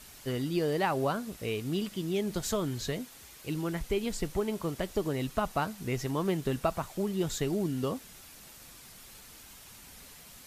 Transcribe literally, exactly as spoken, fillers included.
del lío del agua, eh, mil quinientos once, el monasterio se pone en contacto con el Papa de ese momento, el Papa Julio segundo,